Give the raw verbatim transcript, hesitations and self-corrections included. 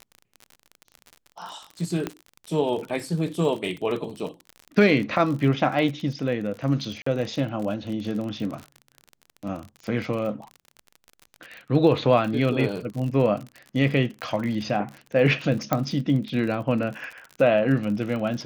啊，就是做还是会做美国的工作。对他们，比如像 I T 之类的，他们只需要在线上完成一些东西嘛，嗯，所以说，如果说啊，你有类似的工作，你也可以考虑一下在日本长期定居，然后呢，在日本这边完成